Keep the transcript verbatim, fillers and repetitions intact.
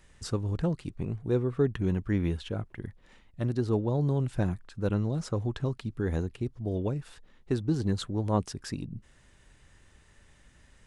of hotel keeping we have referred to in a previous chapter, and it is a well-known fact that unless a hotel keeper has a capable wife, his business will not succeed.